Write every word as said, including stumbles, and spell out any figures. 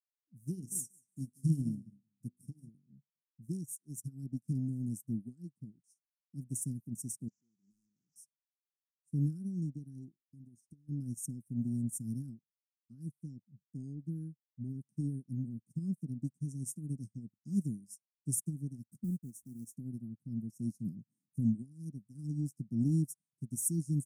This became the plan. This is how I became known as the Y coach of the San Francisco forty-niners. So not only did I understand myself from the inside out, I felt bolder, more clear, and more confident because I started to help others discover that compass that I started our conversation on. From why to values to beliefs to decisions